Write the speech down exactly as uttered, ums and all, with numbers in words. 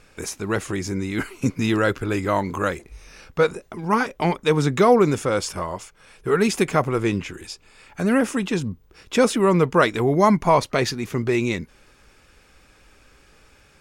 This, the referees in the in the Europa League aren't great. But right on, there was a goal in the first half. There were at least a couple of injuries. And the referee just... Chelsea were on the break. There were one pass basically from being in.